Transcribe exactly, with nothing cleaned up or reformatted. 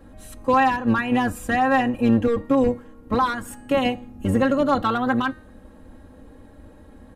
Square minus seven into two plus K is equal to কত? তাহলে আমাদের মান